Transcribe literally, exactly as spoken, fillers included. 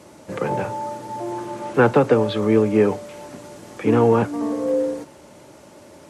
Brenda. And I thought that was a real you. But you know what?